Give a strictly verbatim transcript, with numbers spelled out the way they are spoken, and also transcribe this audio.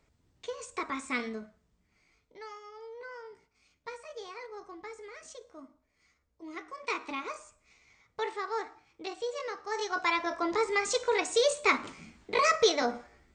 ¿Qué está pasando? Non, non, pásalle algo con compás máxico. Unha conta atrás? Por favor, decídeme o código para que o compás máxico resista. ¡Rápido!